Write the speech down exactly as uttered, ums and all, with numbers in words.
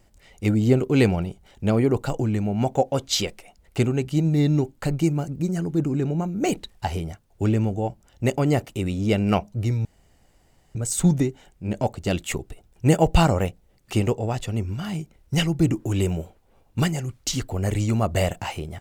e wi yiend olemoni, ne oyudo ka olemo moko ochiek, kendo ne gineno ka gima ginyalo bedo olemo mamit ahinya. Olemogo ne onyak e wi yien no gi masudhe ne ok nyal chope. Ne oparore kendo owacho ni mae nyalo bedo olemo manyalo tieko na riyo maber ahinya.